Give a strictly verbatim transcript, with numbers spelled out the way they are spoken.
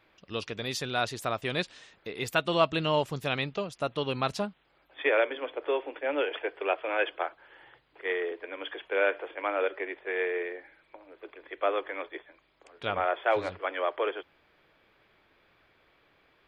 los que tenéis en las instalaciones. ¿Está todo a pleno funcionamiento? ¿Está todo en marcha? Sí, ahora mismo está todo funcionando, excepto la zona de spa, que tenemos que esperar esta semana a ver qué dice bueno, desde el Principado, qué nos dicen. El claro, tema de las saunas, sí, sí. el baño de vapor, eso